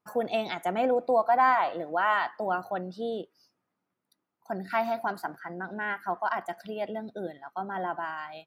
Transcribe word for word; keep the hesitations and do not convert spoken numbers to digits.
คุณเองอาจจะไม่รู้ตัวก็ได้หรือว่าตัวคนที่คนไข้ให้ความสำคัญมากๆเขาก็อาจจะเครียดเรื่องอื่นแล้วก็มาระบาย